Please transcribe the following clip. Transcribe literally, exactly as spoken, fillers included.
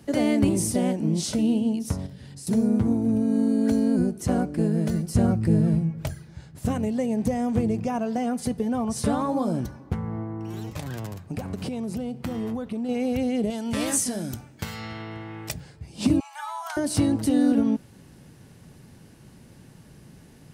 than these satin sheets. Smooth talker, talker. Finally laying down, really got a lounge, sipping on a strong one. Got the candles lit, girl, you're working it, and then some. You know what you do to me.